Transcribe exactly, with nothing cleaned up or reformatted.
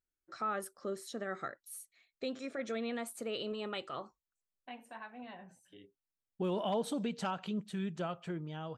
cause close to their hearts. Thank you for joining us today, Amy and Michael. Thanks for having us. We'll also be talking to Doctor Miao